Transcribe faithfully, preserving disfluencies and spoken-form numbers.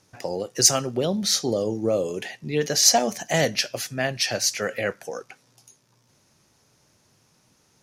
Chapel is on Wilmslow Road near the south edge of Manchester Airport.